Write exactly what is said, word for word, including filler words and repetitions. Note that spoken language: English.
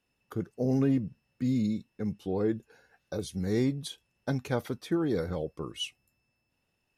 could only be employed as maids and cafeteria helpers.